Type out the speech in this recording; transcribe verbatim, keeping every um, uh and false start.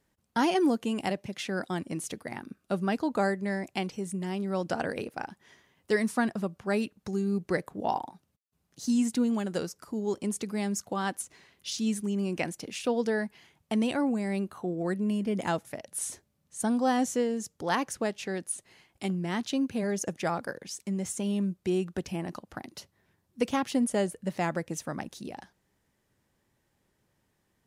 I am looking at a picture on Instagram of Michael Gardner and his nine-year-old daughter, Ava. They're in front of a bright blue brick wall. He's doing one of those cool Instagram squats. She's leaning against his shoulder, and they are wearing coordinated outfits. Sunglasses, black sweatshirts, and matching pairs of joggers in the same big botanical print. The caption says the fabric is from IKEA.